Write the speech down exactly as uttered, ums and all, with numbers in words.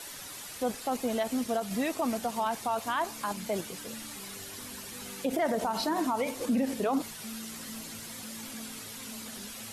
Så sannsynligheten for at du kommer til å ha et fag her er veldig stor. I tredje etasje har vi grupperom.